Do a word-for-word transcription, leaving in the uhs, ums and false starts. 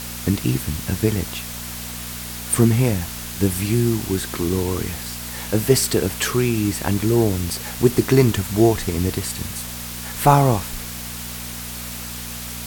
and even a village. From here, the view was glorious, a vista of trees and lawns with the glint of water in the distance. Far off,